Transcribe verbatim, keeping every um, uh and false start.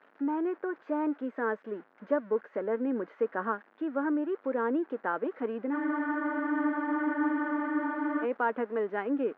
मैंने तो चैन की सांस ली जब बुक सेलर ने मुझसे कहा कि वह मेरी पुरानी किताबें खरीदना नए पाठक मिल जाएंगे।